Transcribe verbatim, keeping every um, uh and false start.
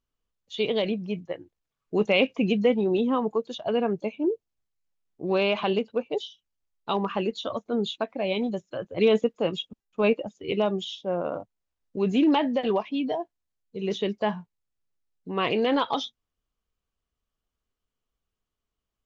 شيء غريب جدا. وتعبت جدا يوميها وما كنتش قادرة امتحن، وحليت وحش او ما حليتش اصلا، مش فاكرة يعني، بس تقريبا سبت مش- شوية اسئلة مش. ودي المادة الوحيدة اللي شلتها، مع ان انا